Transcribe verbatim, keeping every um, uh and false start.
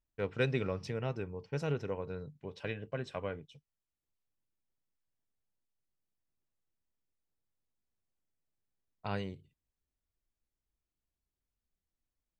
제가 브랜딩을 런칭을 하든 뭐 회사를 들어가든 뭐 자리를 빨리 잡아야겠죠. 아니,